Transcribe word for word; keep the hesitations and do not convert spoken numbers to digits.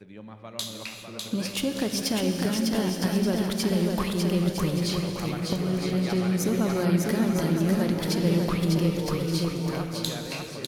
Nikichweka kya Uganda ahi bali kukirayo okuhinga ebitogi. Obulenzi bwa Uganda nibo bali kukirayo okuhinga ebitogi.